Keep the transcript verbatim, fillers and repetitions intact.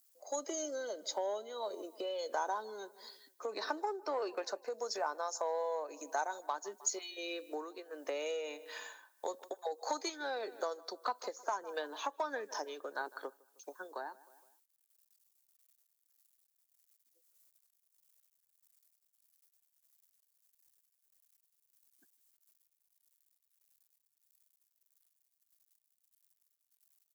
코딩은 전혀 이게 나랑은 그러게 한 번도 이걸 접해보질 않아서 이게 나랑 맞을지 모르겠는데 어, 어, 코딩을 넌 독학했어? 아니면 학원을 다니거나 그렇게 한 거야?